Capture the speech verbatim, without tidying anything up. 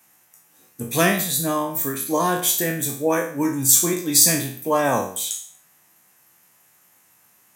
The plant is known for its large stems of white wood and sweetly scented flowers.